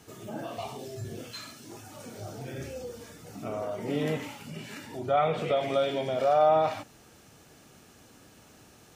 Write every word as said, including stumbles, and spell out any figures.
Nah, ini udang sudah mulai memerah.